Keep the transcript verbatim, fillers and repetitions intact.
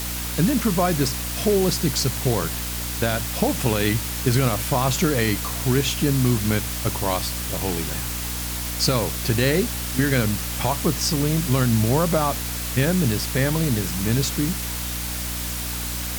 and then provide this holistic support that hopefully is going to foster a Christian movement across the Holy Land. So today we're going to talk with Salim, learn more about him and his family and his ministry.